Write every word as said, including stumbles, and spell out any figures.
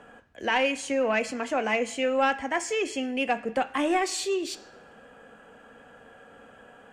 来週お会いしましょう。来週は正しい心理学と怪しい